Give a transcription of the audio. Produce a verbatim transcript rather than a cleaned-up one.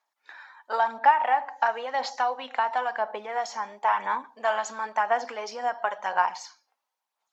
L'encàrrec havia d'estar ubicat a la capella de Santa Anna de l'esmentada església de Pertegàs.